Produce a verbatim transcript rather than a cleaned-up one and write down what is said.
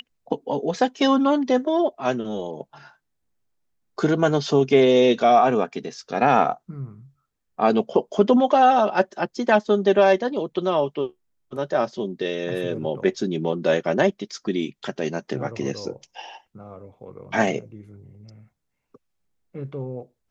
お、お酒を飲んでも、あの、車の送迎があるわけですから、うん。あの、こ、子供があ、あっちで遊んでる間に大人は大人で遊んでも遊べると。別に問題がないって作り方になってるなわけです。るほど。なるほどね。はい。ディズニーね。えっと、